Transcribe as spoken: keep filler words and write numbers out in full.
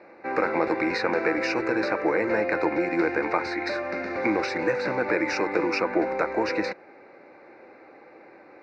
Πραγματοποιήσαμε περισσότερες από ένα εκατομμύριο επεμβάσεις. Νοσηλεύσαμε περισσότερους από οκτακόσιες